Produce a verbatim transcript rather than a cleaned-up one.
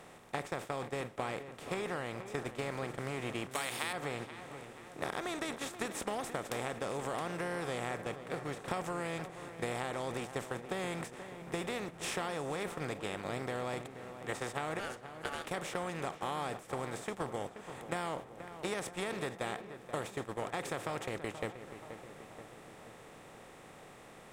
X F L did by catering to the gambling community, by having, I mean, they just did small stuff. They had the over-under, they had the who's covering, they had all these different things. They didn't shy away from the gambling. They're like, this is how it is. Kept showing the odds to win the Super Bowl. Now, E S P N did that, or Super Bowl, X F L championship.